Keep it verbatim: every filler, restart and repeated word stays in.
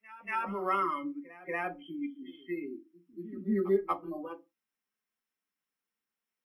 tab around with tab key to see. This is the up on the left